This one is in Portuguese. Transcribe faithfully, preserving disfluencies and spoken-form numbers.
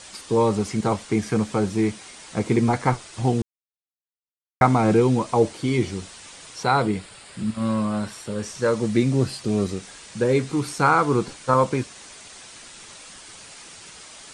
gostosa, assim, tava pensando fazer aquele macarrão camarão ao queijo, sabe? Nossa, vai ser algo bem gostoso. Daí pro sábado, tava pensando